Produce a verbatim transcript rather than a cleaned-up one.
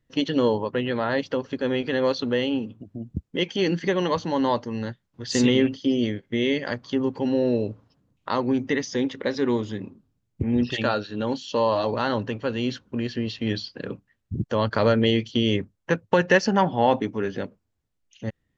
aqui de novo, aprende mais, então fica meio que um negócio bem. Uhum. Meio que não fica um negócio monótono, né? Você meio Sim, que vê aquilo como algo interessante e prazeroso, em muitos sim. casos, e não só algo, ah, não, tem que fazer isso, por isso, isso e isso. Entendeu? Então acaba meio que. até- Pode até ser um hobby, por exemplo.